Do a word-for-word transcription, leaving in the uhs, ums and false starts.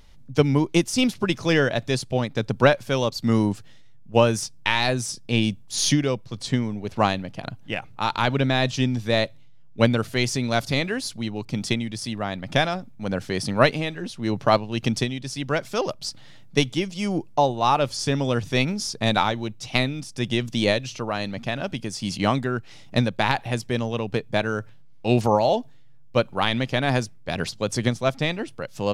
the move, it seems pretty clear at this point that the Brett Phillips move was as a pseudo platoon with Ryan McKenna. Yeah. I, I would imagine that when they're facing left-handers, we will continue to see Ryan McKenna. When they're facing right-handers, we will probably continue to see Brett Phillips. They give you a lot of similar things, and I would tend to give the edge to Ryan McKenna because he's younger and the bat has been a little bit better overall. But Ryan McKenna has better splits against left-handers. Brett Phillips